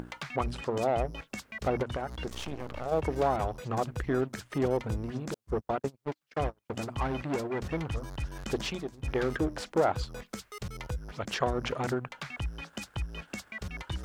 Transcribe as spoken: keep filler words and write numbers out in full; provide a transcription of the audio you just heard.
once for all, by the fact that she had all the while not appeared to feel the need of rebutting his charge of an idea within her that she didn't dare to express. A charge uttered